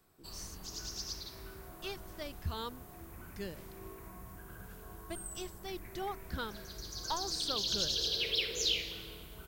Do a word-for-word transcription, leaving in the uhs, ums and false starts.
If they come, good. But if they don't come, also good.